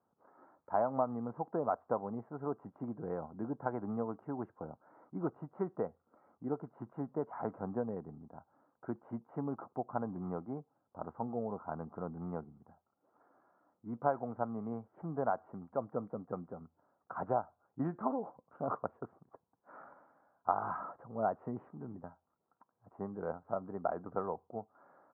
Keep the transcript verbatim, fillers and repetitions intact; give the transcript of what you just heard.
다영맘님은 속도에 맞추다 보니 스스로 지치기도 해요. 느긋하게 능력을 키우고 싶어요. 이거 지칠 때, 이렇게 지칠 때 잘 견뎌내야 됩니다. 그 지침을 극복하는 능력이 바로 성공으로 가는 그런 능력입니다. 이팔공삼님이 힘든 아침 점점점점점 가자 일터로 라고 하셨습니다. 아 정말 아침이 힘듭니다. 아침 힘들어요. 사람들이 말도 별로 없고